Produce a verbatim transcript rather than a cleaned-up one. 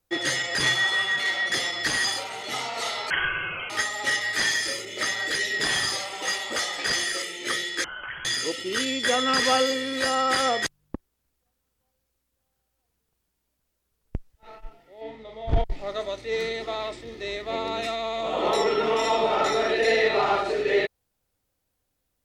जनवल्लभ ओम नमो भगवते वासुदेवाय।